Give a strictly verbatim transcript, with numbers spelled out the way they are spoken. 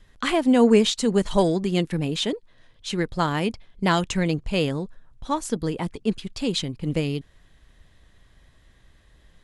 "I have no wish to withhold the information," she replied, now turning pale, possibly at the imputation conveyed.